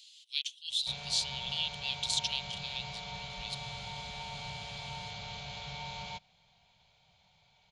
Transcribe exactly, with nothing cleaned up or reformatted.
White horses of the sea lead me out to strange lands and glories.